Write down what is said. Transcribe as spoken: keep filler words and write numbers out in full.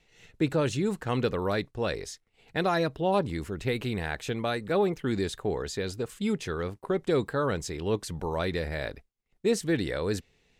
because you've come to the right place, and I applaud you for taking action by going through this course as the future of cryptocurrency looks bright ahead. This video is